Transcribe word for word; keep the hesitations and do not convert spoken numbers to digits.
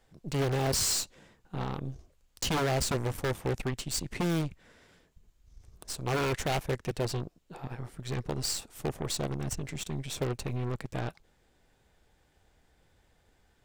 D N S, um, T O S over four forty-three T C P, some other traffic that doesn't, uh, for example, this four forty-seven, that's interesting, just sort of taking a look at that.